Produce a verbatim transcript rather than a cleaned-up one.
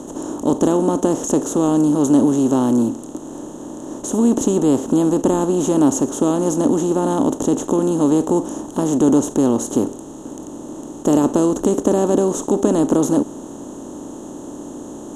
o traumatech sexuálního zneužívání. Svůj příběh v něm vypráví žena sexuálně zneužívaná od předškolního věku až do dospělosti. Terapeutky, které vedou skupiny pro zneužívání,